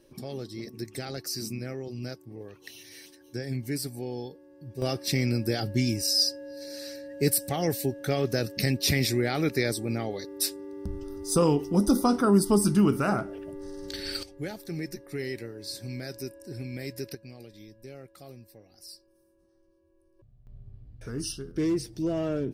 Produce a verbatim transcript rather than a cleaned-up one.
The galaxy's neural network, the invisible blockchain in the abyss. It's powerful code that can change reality as we know it. So, what the fuck are we supposed to do with that? We have to meet the creators who made the, who made the technology. They are calling for us. Space Blood